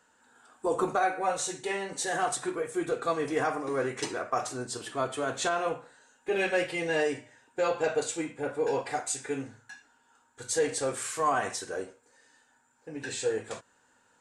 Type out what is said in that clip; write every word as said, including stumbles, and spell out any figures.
Welcome back once again to how to cook great food dot com. If you haven't already, click that button and subscribe to our channel. I'm going to be making a bell pepper, sweet pepper or capsicum potato fry today. Let me just show you a couple.